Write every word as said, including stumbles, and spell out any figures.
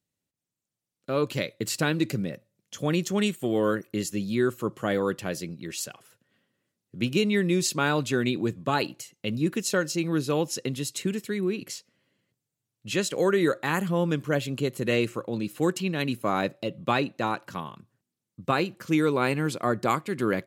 Okay, it's time to commit. twenty twenty-four is the year for prioritizing yourself. Begin your new smile journey with Byte, and you could start seeing results in just two to three weeks. Just order your at-home impression kit today for only fourteen ninety-five at byte dot com. Byte clear liners are doctor-directed